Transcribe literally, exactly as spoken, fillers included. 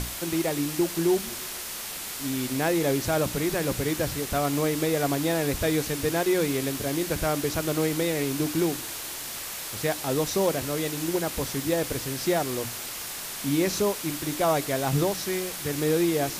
de ir al Hindú Club y nadie le avisaba a los periodistas, y los periodistas estaban nueve y media de la mañana en el Estadio Centenario y el entrenamiento estaba empezando a nueve y media en el Hindú Club. O sea, a dos horas, no había ninguna posibilidad de presenciarlo. Y eso implicaba que a las doce del mediodía